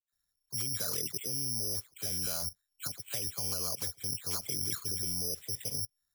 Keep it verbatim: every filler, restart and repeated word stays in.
reburied in more splendour, had a face on the like Westminster Abbey which would have been more fitting.